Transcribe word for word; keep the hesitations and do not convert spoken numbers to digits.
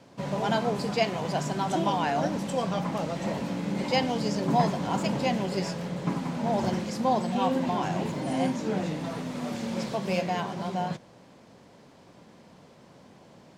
From when I walk to General's, that's another two, mile. I think it's two and a half miles, that's right. The General's isn't more than, I think General's is more than, it's more than half a mile from there. It's probably about another...